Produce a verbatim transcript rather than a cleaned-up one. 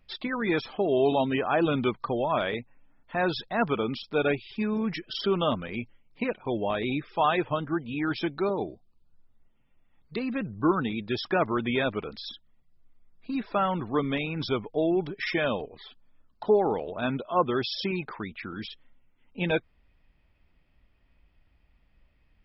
mysterious hole on the island of Kauai has evidence that a huge tsunami hit Hawaii five hundred years ago. David Burney discovered the evidence. He found remains of old shells, coral, and other sea creatures in a